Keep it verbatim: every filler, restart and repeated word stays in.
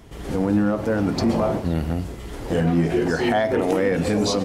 And when you're up there in the tee box, mm-hmm. and you, you're hacking away and hitting some